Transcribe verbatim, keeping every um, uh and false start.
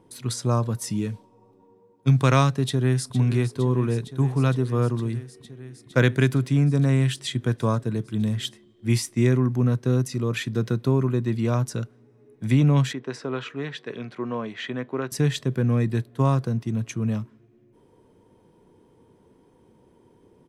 nostru, slavă ție! Împărate ceresc, mângâietorule, Duhul adevărului, care pretutindene ești și pe toate le plinești, vistierul bunătăților și dătătorule de viață, vino și te sălășluiește întru noi și ne curățește pe noi de toată întinăciunea.